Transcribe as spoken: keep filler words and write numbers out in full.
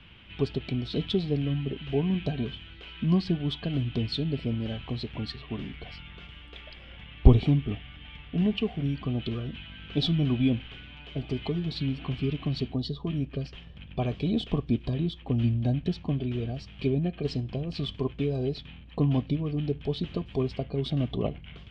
puesto que en los hechos del hombre voluntarios no se busca la intención de generar consecuencias jurídicas. Por ejemplo, un hecho jurídico natural es un aluvión, al que el Código Civil confiere consecuencias jurídicas para aquellos propietarios colindantes con riberas que ven acrecentadas sus propiedades con motivo de un depósito por esta causa natural.